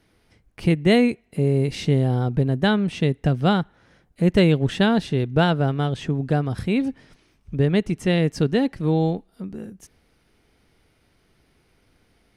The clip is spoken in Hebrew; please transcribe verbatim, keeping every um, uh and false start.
כדי אה, שהבן אדם שטבע את הירושה, שבא ואמר שהוא גם אחיו, באמת יצא צודק, והוא